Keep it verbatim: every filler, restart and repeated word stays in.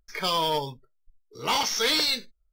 It's called Lost Scene.